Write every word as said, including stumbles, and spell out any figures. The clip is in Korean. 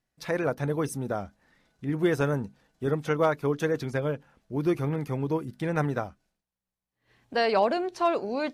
차이를 나타내고 있습니다. 일부에서는 여름철과 겨울철의 증상을 모두 겪는 경우도 있기는 합니다. 네, 여름철 우울증